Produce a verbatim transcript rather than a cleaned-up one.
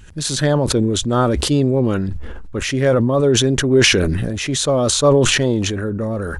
Missus Hamilton was not a keen woman, but she had a mother's intuition, and she saw a subtle change in her daughter.